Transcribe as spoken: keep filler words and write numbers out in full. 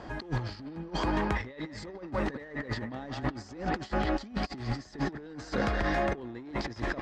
Thor Júnior realizou a entrega de mais de duzentos kits de segurança, coletes e